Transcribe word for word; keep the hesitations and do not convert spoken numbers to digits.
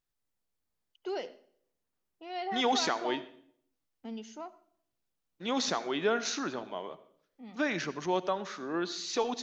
对，因为他你有想过，嗯，你说，你有想过一件事情吗？嗯，为什么说当时萧